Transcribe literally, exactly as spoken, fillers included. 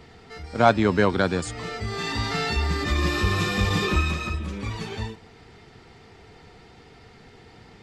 Radio Beograd Esko.